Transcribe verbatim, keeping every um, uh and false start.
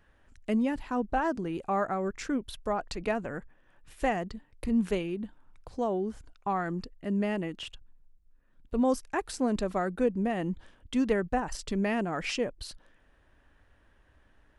And yet how badly are our troops brought together, fed, conveyed, clothed, armed, and managed. The most excellent of our good men do their best to man our ships,